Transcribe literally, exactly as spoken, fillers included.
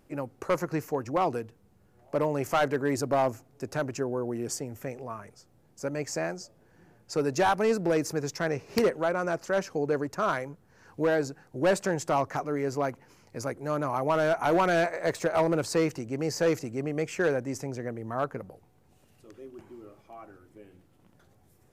you know, perfectly forge welded, but only five degrees above the temperature where we're seeing faint lines. Does that make sense? So the Japanese bladesmith is trying to hit it right on that threshold every time, whereas Western style cutlery is like, is like no, no, I want to, I want an extra element of safety. Give me safety. Give me, make sure that these things are going to be marketable. So they would do it hotter than